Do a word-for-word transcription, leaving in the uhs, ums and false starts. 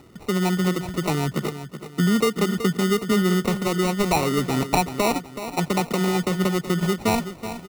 Przyjemne do pytania. Lider producent muzyczny, dziennikarz radiowy daje jedzenie. Aktor, osoba promująca zdrowy tryb życia,